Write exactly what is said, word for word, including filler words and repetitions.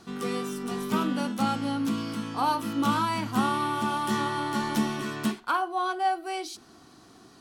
Christmas from the bottom of my heart. I wanna wish